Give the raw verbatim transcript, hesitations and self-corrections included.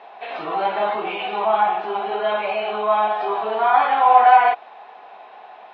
സുഗതപുരിയുവാൻ സുഗതമേറുവാൻ സുഖാനോടായി